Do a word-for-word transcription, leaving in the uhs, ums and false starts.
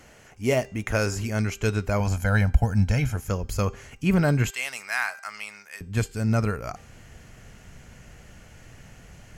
yet because he understood that that was a very important day for Philip. So even understanding that, I mean, it just another... Uh,